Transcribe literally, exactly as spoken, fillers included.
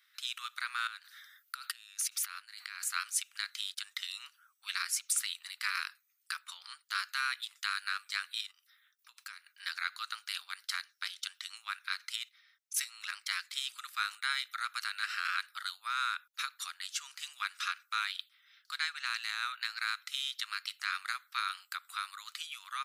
ที่โดยประมาณก็คือ สิบสามนาฬิกาสามสิบนาทีจนถึงเวลา สิบสี่นาฬิกากับผมตาตาอินตานามยางอินพบกันนะครับก็ตั้งแต่วันจันทร์ไปจนถึงวันอาทิตย์ซึ่งหลังจากที่คุณผู้ฟังได้รับประทานอาหารหรือว่าพักผ่อนในช่วงเที่ยงวันผ่านไปก็ได้เวลาแล้วนะครับที่จะมาติดตามรับฟังกับความรู้ที่อยู่รอบ